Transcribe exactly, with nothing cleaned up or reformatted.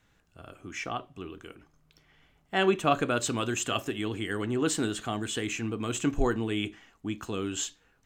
uh, who shot Blue Lagoon. And we talk about some other stuff that you'll hear when you listen to this conversation, but most importantly, we close